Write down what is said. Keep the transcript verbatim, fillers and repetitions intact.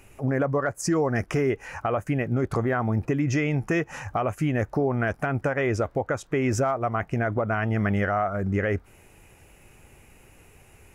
un'elaborazione che alla fine noi troviamo intelligente, alla fine con tanta resa, poca spesa, la macchina guadagna in maniera, direi,